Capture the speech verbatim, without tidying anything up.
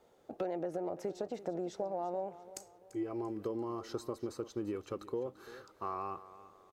Úplne bez emócií. Čo ti vtedy išlo hlavou? Ja mám doma šestnásťmesačné dievčatko a